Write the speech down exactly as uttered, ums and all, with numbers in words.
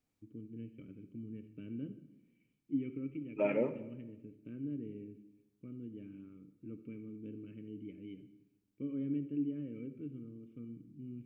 un punto en el que va a ser como un estándar. Y yo creo que ya claro. cuando estemos en ese estándar es cuando ya lo podemos ver más en el día a día. Pues obviamente el día de hoy pues uno son